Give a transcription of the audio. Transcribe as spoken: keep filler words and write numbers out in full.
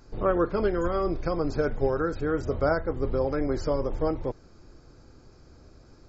All right, we're coming around Cummins headquarters. Here's the back of the building. We saw the front before.